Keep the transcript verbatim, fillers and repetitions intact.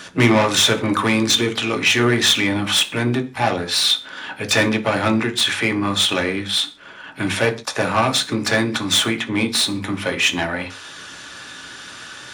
Meanwhile, the seven queens lived luxuriously in a splendid palace, attended by hundreds of female slaves, and fed to their heart's content on sweetmeats and confectionery.